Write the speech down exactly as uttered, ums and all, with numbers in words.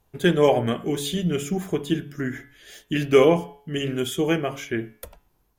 Mon énorme aussi ne souffre-t-il plus ? Il dort, mais il ne saurait marcher.